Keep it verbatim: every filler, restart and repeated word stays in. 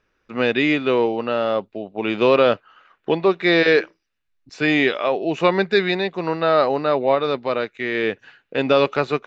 esmeril o una pu- pulidora. Punto que sí, ah, usualmente viene con una, una guarda para que en dado caso